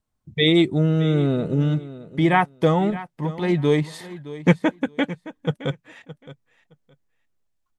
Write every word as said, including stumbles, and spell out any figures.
Comprei um, um piratão pro Play dois.